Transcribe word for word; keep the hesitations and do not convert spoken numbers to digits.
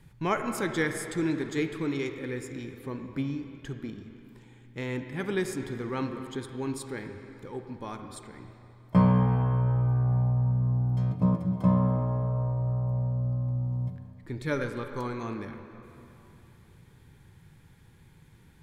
Martin suggests tuning the J twenty-eight L S E from B to B, and have a listen to the rumble of just one string, the open bottom string. You can tell there's a lot going on there.